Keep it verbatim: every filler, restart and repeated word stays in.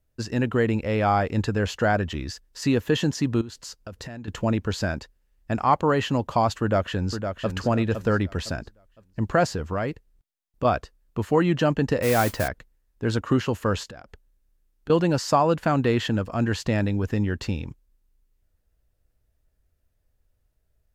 is integrating A I into their strategies see efficiency boosts of ten to twenty percent and operational cost reductions, reductions of twenty to thirty percent. Impressive, right? But before you jump into A I tech, there's a crucial first step: building a solid foundation of understanding within your team.